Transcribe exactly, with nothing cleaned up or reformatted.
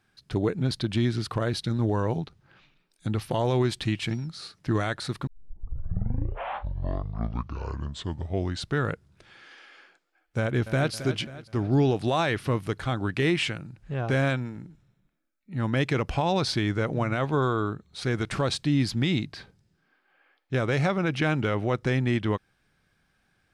to witness to Jesus Christ in the world and to follow his teachings through acts of compassion under the guidance of the Holy Spirit. That if that's the the rule of life of the congregation, yeah. then, you know, make it a policy that whenever, say, the trustees meet, yeah, they have an agenda of what they need to accomplish.